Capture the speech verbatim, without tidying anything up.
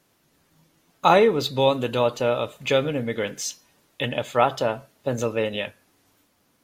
Ai was born the daughter of German immigrants in Ephrata, Pennsylvania.